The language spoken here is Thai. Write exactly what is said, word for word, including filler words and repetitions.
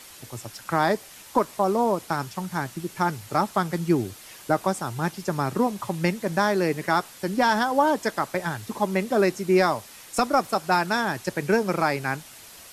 กด ซับสไครบ์ กด ฟอลโล่ ตามช่องทางที่ทุกท่านรับฟังกันอยู่แล้วก็สามารถที่จะมาร่วมคอมเมนต์กันได้เลยนะครับสัญญาฮะว่าจะกลับไปอ่านทุกคอมเมนต์กันเลยทีเดียวสำหรับสัปดาห์หน้าจะเป็นเรื่องอะไรนั้น